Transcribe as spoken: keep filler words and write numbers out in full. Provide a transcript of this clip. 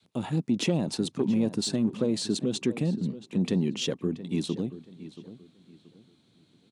"A happy chance has put me at the same place as Mister Kenton," continued Shepard easily.